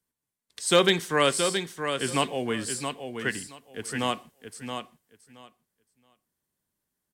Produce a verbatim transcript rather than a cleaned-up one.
Serving for us, serving for us is not always is not always pretty. It's not. It's not. It's not.